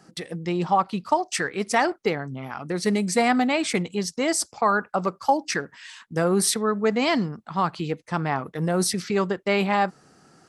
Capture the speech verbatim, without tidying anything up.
the hockey culture. It's out there now. There's an examination. Is this part of a culture? Those who are within hockey have come out, and those who feel that they have